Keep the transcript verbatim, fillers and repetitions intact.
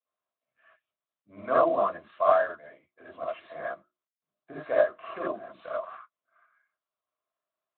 No one inspired me as much as him. This guy killed himself.